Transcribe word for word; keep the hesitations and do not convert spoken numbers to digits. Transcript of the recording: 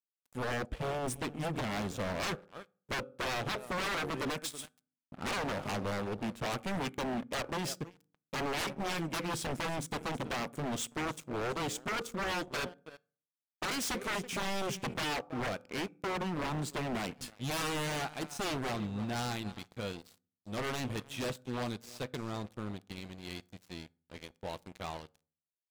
for all pains that you guys are. But uh, hopefully over the next, I don't know how long we'll be talking, we can at least enlighten you and give you some things to think about from the sports world. A sports world that basically changed about, what, eight thirty Wednesday night? Yeah, I'd say around nine because Notre Dame had just won its second round tournament game in the A C C against Boston College.